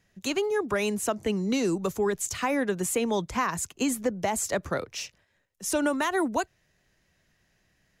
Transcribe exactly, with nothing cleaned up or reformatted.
Giving your brain something new before it's tired of the same old task is the best approach. So no matter what